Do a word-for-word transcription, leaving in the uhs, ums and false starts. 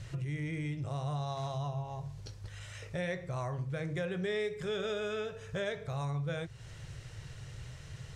E carn vengel mekre, e carn vengel